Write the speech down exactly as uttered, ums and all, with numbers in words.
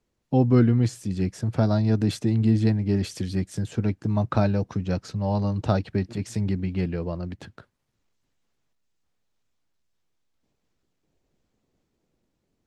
o bölümü isteyeceksin falan ya da işte İngilizceni geliştireceksin, sürekli makale okuyacaksın, o alanı takip edeceksin gibi geliyor bana bir tık.